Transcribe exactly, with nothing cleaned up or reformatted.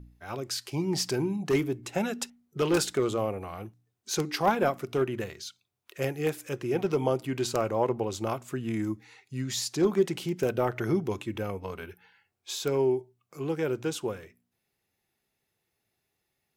Alex Kingston, David Tennant, the list goes on and on. So try it out for thirty days. And if at the end of the month you decide Audible is not for you, you still get to keep that Doctor Who book you downloaded. So look at it this way.